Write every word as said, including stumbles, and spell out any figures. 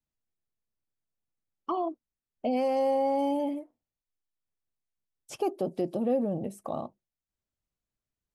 あ、えー、チケットって取れるんですか？